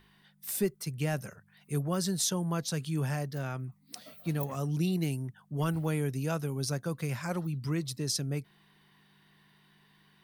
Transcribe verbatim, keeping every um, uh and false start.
fit together. It wasn't so much like you had, um, you know, a leaning one way or the other. It was like, okay, how do we bridge this and make